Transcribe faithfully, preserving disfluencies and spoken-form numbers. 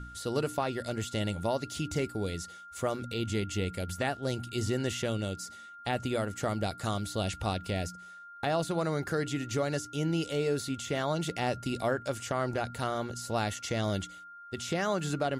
solidify your understanding of all the key takeaways from A J Jacobs. That link is in the show notes at theartofcharm.com slash podcast. I also want to encourage you to join us in the A O C Challenge at theartofcharm.com slash challenge. The challenge is about